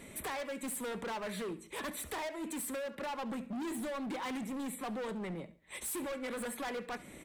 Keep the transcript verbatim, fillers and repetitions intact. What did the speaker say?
Отстаивайте свое право жить. Отстаивайте свое право быть не зомби, а людьми свободными. Сегодня разослали по...